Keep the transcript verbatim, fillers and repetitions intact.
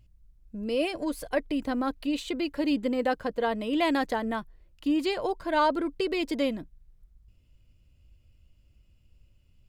में उस हट्टी थमां किश बी खरीदने दा खतरा नेईं लैना चाह्न्नां की जे ओह् खराब रुट्टी बेचदे न।